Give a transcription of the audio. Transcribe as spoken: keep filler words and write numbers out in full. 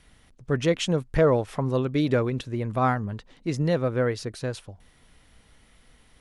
The projection of peril from the libido into the environment is never very successful.